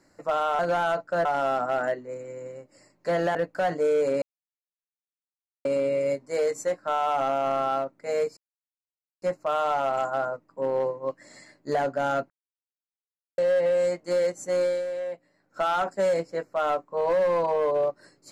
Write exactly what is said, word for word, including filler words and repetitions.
वागा Karale colour कले जैसे खाके शिफा को लगा जैसे खाके शिफा को